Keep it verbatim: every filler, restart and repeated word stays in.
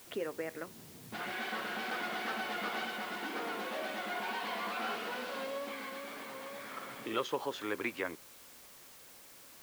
Quiero verlo. Los ojos le brillan.